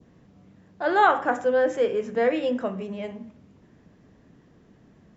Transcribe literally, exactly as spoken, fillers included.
a lot of customers said it's very inconvenient